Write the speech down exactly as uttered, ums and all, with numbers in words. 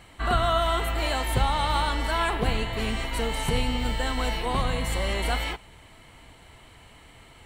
Both the old songs are waking, so sing them with voices of